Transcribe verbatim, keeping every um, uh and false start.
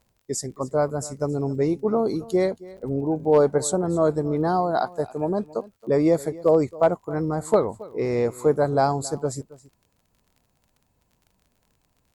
que se encontraba transitando en un vehículo y que un grupo de personas no determinado hasta este momento le había efectuado disparos con arma de fuego. Eh, fue trasladado a un centro asistencial